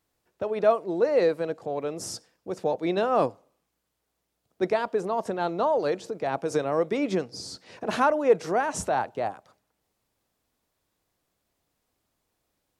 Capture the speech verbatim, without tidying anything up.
that we don't live in accordance with what we know. The gap is not in our knowledge, the gap is in our obedience. And how do we address that gap?